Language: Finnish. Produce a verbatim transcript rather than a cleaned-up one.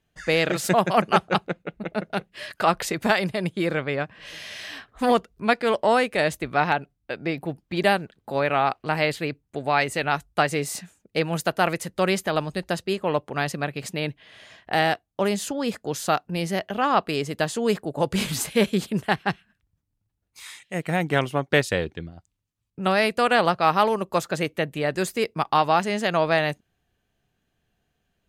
persoona. Kaksipäinen hirviö. Mutta mä kyllä oikeasti vähän niin kuin pidän koiraa läheisriippuvaisena, tai siis ei mun sitä tarvitse todistella, mutta nyt tässä viikonloppuna esimerkiksi niin äh, olin suihkussa, niin se raapii sitä suihkukopin seinää. Eikä hänkin halusi vaan peseytymään. No ei todellakaan halunnut, koska sitten tietysti mä avasin sen oven, että